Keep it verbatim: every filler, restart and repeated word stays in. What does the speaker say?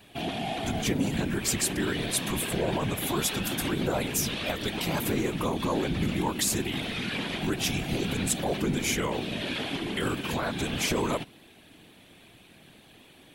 The Jimi Hendrix Experience perform on the first of three nights at the Cafe A Go-Go in New York City. Richie Havens opened the show. Eric Clapton showed up